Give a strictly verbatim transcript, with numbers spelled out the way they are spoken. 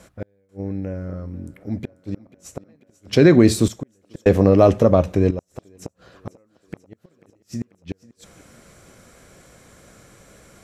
un, um, un piatto di pasta. Succede questo, squilla il telefono dall'altra parte della stanza. Si dirige